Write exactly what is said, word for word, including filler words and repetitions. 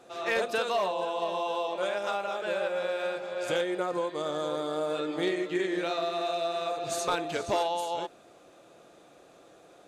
انتقام حرم زینب و من میگیرم من که پا